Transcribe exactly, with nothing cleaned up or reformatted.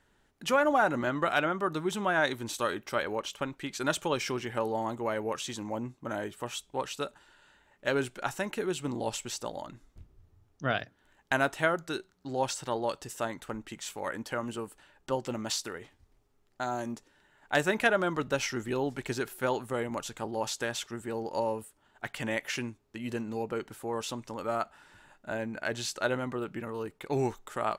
Do you know why I remember? I remember the reason why I even started trying to watch Twin Peaks, and this probably shows you how long ago I watched season one when I first watched it. It was, I think it was when Lost was still on. Right. And I'd heard that Lost had a lot to thank Twin Peaks for in terms of building a mystery. And I think I remembered this reveal because it felt very much like a Lost-esque reveal of a connection that you didn't know about before or something like that. And I just, I remember that being a really, oh crap,